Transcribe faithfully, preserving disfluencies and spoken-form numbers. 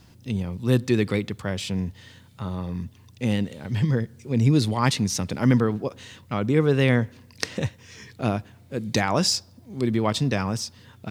you know, lived through the Great Depression. Um, and I remember when he was watching something, I remember when I would be over there, uh, Dallas, would be watching Dallas.